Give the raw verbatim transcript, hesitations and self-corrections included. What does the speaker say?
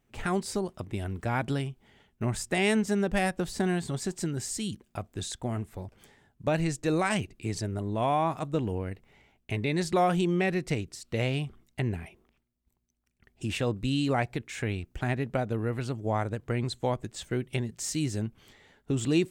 counsel of the ungodly, nor stands in the path of sinners, nor sits in the seat of the scornful. But his delight is in the law of the Lord, and in his law he meditates day and night. He shall be like a tree planted by the rivers of water that brings forth its fruit in its season, whose leaf